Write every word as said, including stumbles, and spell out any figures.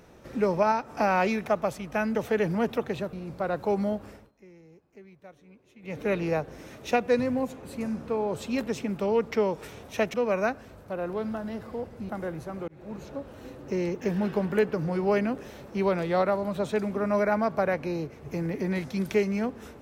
Los va a ir capacitando Feres Nuestros que ya para cómo eh, evitar siniestralidad. Ya tenemos ciento siete, ciento ocho, ya hecho, ¿verdad?, para el buen manejo y están realizando el curso. Eh, es muy completo, es muy bueno. Y bueno, y ahora vamos a hacer un cronograma para que en, en el quinquenio